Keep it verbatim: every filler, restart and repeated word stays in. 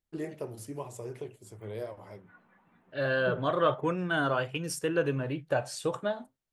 لي انت مصيبه حصلت لك في سفريه او حاجه. آه، مرة كنا رايحين ستيلا دي ماري بتاعت السخنة.